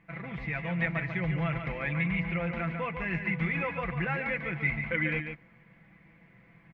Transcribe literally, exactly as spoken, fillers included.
Rusia, donde apareció muerto el ministro del transporte destituido por Vladimir Putin. Evidente.